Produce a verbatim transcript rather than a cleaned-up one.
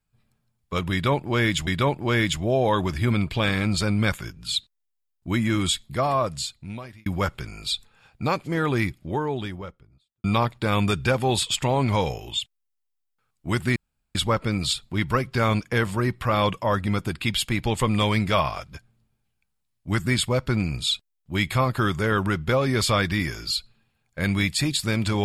But we don't wage, we don't wage war with human plans and methods. We use God's mighty weapons, not merely worldly weapons, to knock down the devil's strongholds. With these weapons, we break down every proud argument that keeps people from knowing God. With these weapons, we conquer their rebellious ideas, and we teach them to